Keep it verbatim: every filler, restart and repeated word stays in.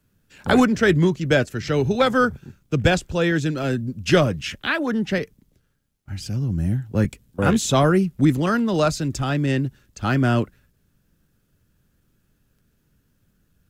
Right. I wouldn't trade Mookie Betts for show. Whoever the best players in uh, Judge, I wouldn't trade Marcelo Mayer. Like, right. I'm sorry. We've learned the lesson time in, time out.